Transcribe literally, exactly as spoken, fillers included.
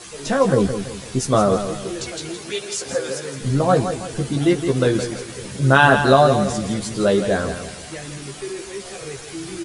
Tell me, he smiled. Did you really suppose life could be lived on those mad lines you used to lay down?